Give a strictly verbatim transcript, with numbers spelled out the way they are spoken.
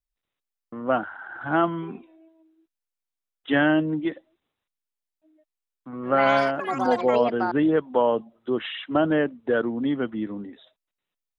و هم جنگ و مبارزه با دشمن درونی و بیرونی است.